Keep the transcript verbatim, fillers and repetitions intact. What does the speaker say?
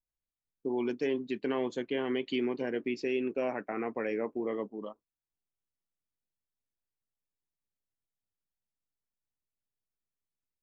तो बोले थे जितना हो सके हमें कीमोथेरेपी से इनका हटाना पड़ेगा पूरा का पूरा।